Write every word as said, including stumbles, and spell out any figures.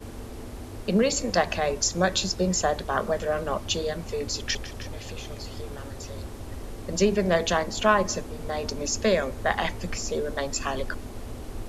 In recent decades, much has been said about whether or not G M foods are truly beneficial to humanity. And even though giant strides have been made in this field, their efficacy remains highly